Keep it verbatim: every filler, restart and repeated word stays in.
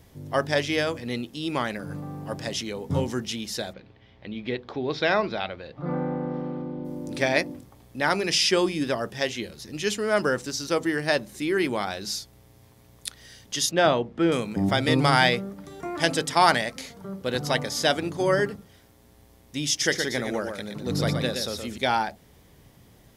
arpeggio and an E minor arpeggio over G seven, and you get cool sounds out of it. Okay? Now I'm going to show you the arpeggios. And just remember, if this is over your head theory-wise, just know, boom, if I'm in my pentatonic, but it's like a seven chord, these tricks, tricks are going to work, work, and it looks, looks like, like this. this. So if you've got